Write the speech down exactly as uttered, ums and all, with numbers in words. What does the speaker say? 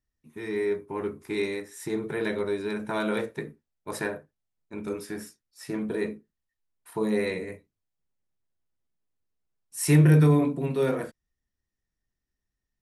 eh, porque siempre la cordillera estaba al oeste, o sea, entonces siempre fue, siempre tuvo un punto de referencia.